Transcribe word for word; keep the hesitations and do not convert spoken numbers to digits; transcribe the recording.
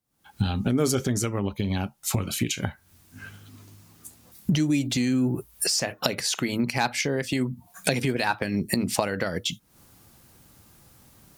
Um, and those are things that we're looking at for the future. Do we do set like screen capture if you like if you have an app in, in Flutter Dart?